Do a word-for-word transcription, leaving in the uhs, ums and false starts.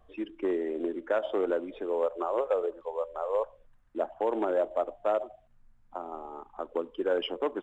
decir que en el caso de la vicegobernadora o del gobernador, la forma de apartar a, a cualquiera de ellos dos, que